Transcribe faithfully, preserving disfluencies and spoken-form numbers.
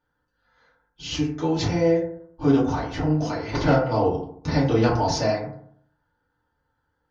雪糕車去到葵涌葵昌路，聽到音樂聲